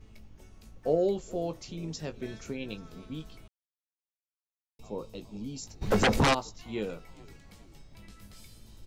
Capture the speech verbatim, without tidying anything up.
All four teams have been training week for at least the past year.